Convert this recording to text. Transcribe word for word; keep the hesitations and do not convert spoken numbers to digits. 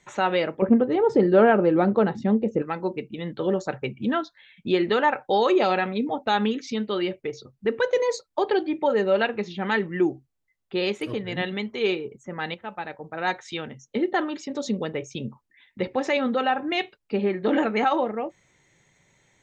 saber, por ejemplo, tenemos el dólar del Banco Nación, que es el banco que tienen todos los argentinos, y el dólar hoy, ahora mismo, está a mil ciento diez pesos. Después tenés otro tipo de dólar que se llama el blue, que ese Ok. generalmente se maneja para comprar acciones. Ese está a mil ciento cincuenta y cinco. Después hay un dólar M E P, que es el dólar de ahorro,